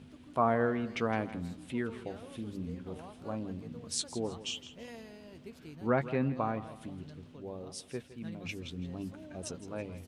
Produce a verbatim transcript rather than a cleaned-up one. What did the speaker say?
Fiery dragon, fearful fiend, with flame scorched. Reckoned by feet, it was fifty measures in length as it lay.